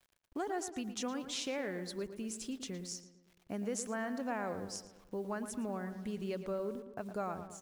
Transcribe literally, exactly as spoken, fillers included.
Let us be joint sharers with these teachers, and this land of ours will once more be the abode of gods.